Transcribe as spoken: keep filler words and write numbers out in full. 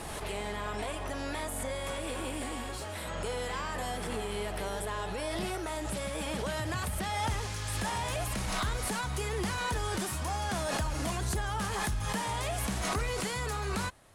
Can I make the message get out of here? Cause I really meant it when I said space. I'm talking out of this world. Don't want your face breathing on my